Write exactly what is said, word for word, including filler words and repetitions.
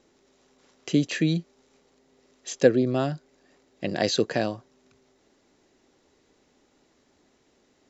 T three Sterimar and Isocal